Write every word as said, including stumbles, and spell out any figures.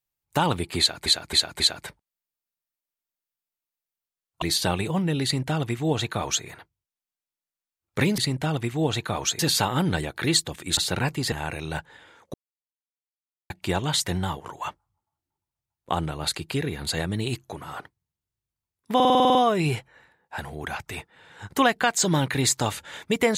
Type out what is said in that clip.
Talvikisat, kisat, kisat, kisat. Lissa oli onnellisin talvi vuosikausiin. Prinssin talvi vuosikausiin. Anna ja Kristoff istuivat rätisen äärellä äkkiä lasten naurua. Anna laski kirjansa ja meni ikkunaan. Voi, hän huudahti. Tule katsomaan, Kristoff, miten